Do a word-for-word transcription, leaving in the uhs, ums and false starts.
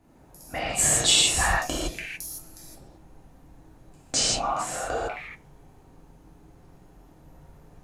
每次去看地，金黄色的。